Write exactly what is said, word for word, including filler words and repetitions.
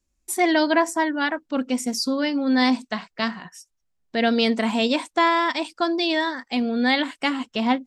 Se logra salvar porque se sube en una de estas cajas. Pero mientras ella está escondida en una de las cajas que es al